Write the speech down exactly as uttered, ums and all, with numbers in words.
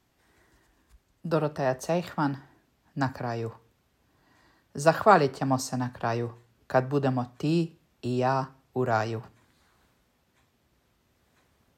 Dorotea Cejhman na kraju. Zahvalit ćemo se na kraju, kad budemo ti i ja u raju.